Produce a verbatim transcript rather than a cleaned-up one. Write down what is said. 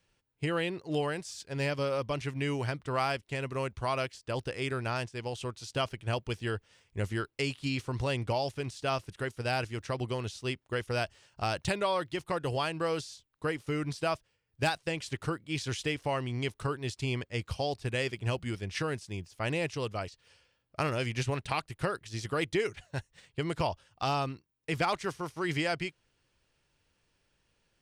here in Lawrence, and they have a, a bunch of new hemp-derived cannabinoid products, Delta eight or nine. So they have all sorts of stuff. It can help with your, you know, if you're achy from playing golf and stuff, it's great for that. If you have trouble going to sleep, great for that. Uh, ten dollars gift card to Hawaiian Bros, great food and stuff. That thanks to Kurt Gieser State Farm. You can give Kurt and his team a call today. They can help you with insurance needs, financial advice. I don't know if you just want to talk to Kurt because he's a great dude. Give him a call. Um, a voucher for free V I P.